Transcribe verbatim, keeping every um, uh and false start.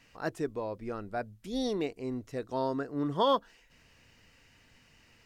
اطاعت بابیان و بیم انتقام اونها